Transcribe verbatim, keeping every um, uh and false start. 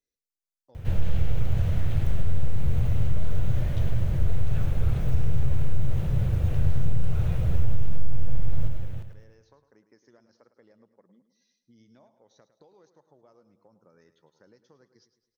Creer eso, creí que se iban a estar peleando por mí y no, o sea, todo esto ha jugado en mi contra, de hecho, o sea, el hecho de que